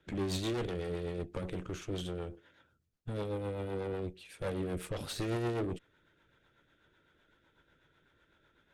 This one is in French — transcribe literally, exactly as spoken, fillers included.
plaisir et pas quelque chose euh, qu'il faille forcer.